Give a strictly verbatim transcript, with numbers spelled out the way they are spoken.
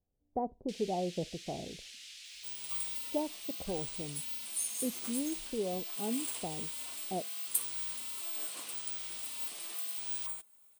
Back to today's episode. Just a caution, if you feel unsafe at